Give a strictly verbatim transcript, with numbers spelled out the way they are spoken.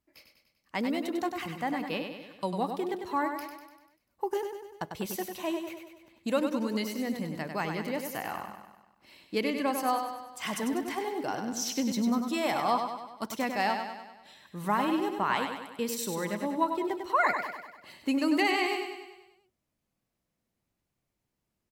아니면 좀 더 간단하게 a walk in the park 혹은 a piece of cake 이런 구문을 쓰면 된다고 알려드렸어요. 예를 들어서 자전거 타는 건 식은 죽 먹기예요. 어떻게 할까요? Riding a bike is sort of a walk in the park. 딩동댕!